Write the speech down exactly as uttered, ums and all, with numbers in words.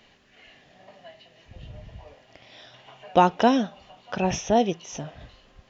пока красавица